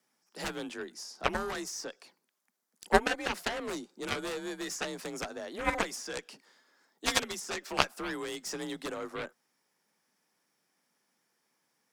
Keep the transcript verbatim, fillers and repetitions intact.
have injuries. I'm always sick. Or maybe our family, you know, they're, they're, they're saying things like that. You're always sick. You're going to be sick for like three weeks and then you get over it.